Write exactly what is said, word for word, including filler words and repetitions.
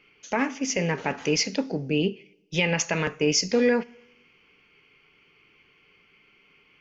Προσπάθησε να πατήσει το κουμπί για να σταματήσει το λεωφορείο.